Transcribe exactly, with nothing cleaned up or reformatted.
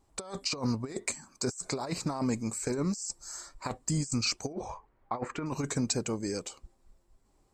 Der John Wick des gleichnamigen Films hat diesen Spruch auf den Rücken tätowiert.